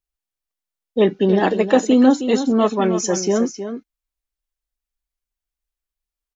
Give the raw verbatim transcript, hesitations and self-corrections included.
El Pinar de Casinos es una urbanización